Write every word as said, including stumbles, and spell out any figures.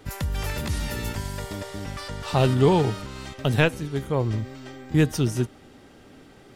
Hallo und herzlich willkommen hier zu Sit